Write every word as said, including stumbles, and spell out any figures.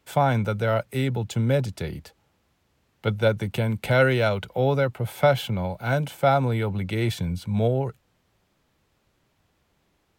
find that they are able to meditate, but that they can carry out all their professional and family obligations more